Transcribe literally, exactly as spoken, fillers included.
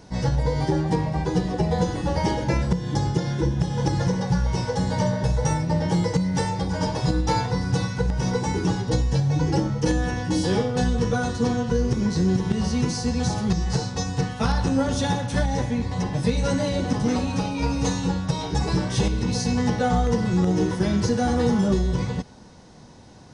Surrounded by tall buildings in the busy city streets, fighting rush hour traffic and feeling incomplete, chasing the dark among friends that I don't know.